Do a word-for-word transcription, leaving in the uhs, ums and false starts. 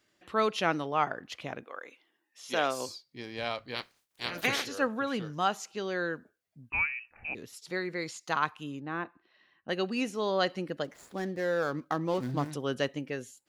approach on the large category. So yes. yeah, yeah, yeah. yeah it's sure, just a really sure. muscular. It's very, very stocky. Not like a weasel. I think of like slender, or, or most mm-hmm. mustelids. I think is